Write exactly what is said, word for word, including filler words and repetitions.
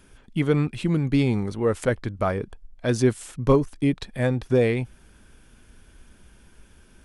Even human beings were affected by it, as if both it and they